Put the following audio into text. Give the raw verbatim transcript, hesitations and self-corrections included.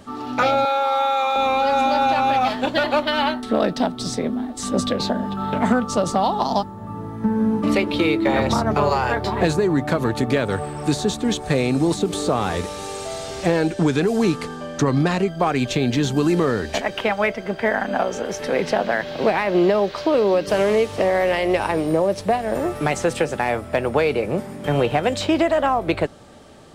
It's really tough to see my sisters hurt. It hurts us all. Thank you guys a lot. As they recover together, the sisters' pain will subside. And within a week, dramatic body changes will emerge. I can't wait to compare our noses to each other. I have no clue what's underneath there, and I know, I know it's better. My sisters and I have been waiting, and we haven't cheated at all because